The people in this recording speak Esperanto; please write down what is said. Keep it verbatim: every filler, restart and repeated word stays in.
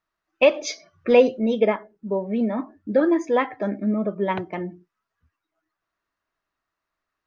Eĉ plej nigra bovino donas lakton nur blankan.